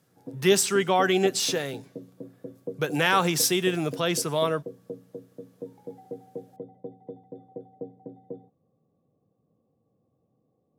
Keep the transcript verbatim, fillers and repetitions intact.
disregarding its shame. But now he's seated in the place of honor.